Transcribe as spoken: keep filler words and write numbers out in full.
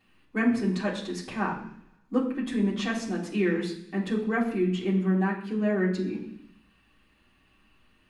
Remsen touched his cap, looked between the chestnut's ears, and took refuge in vernacularity.